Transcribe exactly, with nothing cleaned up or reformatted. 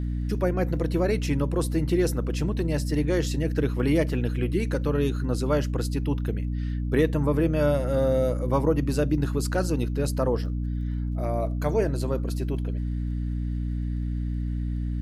Хочу поймать на противоречии, но просто интересно, почему ты не остерегаешься некоторых влиятельных людей, которых называешь проститутками? При этом во время, э, во вроде безобидных высказываниях ты осторожен. Э, кого я называю проститутками?